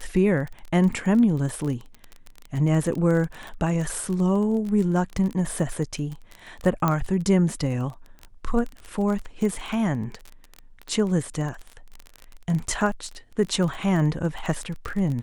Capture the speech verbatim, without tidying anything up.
with fear and tremulously, and as it were by a slow, reluctant necessity, that Arthur Dimmesdale put forth his hand, chill as death, and touched the chill hand of Hester Prynne.